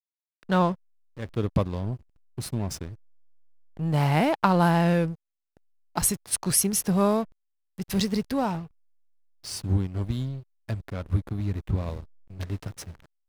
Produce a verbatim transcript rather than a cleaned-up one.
No. Jak to dopadlo? Usnula si? Ne, ale asi zkusím z toho vytvořit rituál. Svůj nový em ká dva rituál meditace.